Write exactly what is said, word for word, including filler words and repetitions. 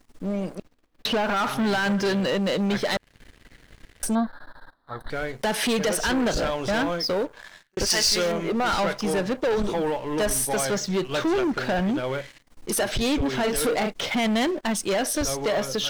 Schlaraffenland in, in, in nicht ein... Ne? Okay. Da fehlt das andere. Ja? So. Das heißt, wir sind immer auf dieser Wippe und das, das, was wir tun können, ist auf jeden Fall zu erkennen, als erstes, der erste Schritt,